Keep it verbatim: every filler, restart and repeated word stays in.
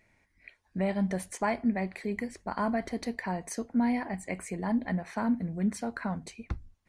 Während des Zweiten Weltkrieges bearbeitete Carl Zuckmayer als Exilant eine Farm in Windsor County.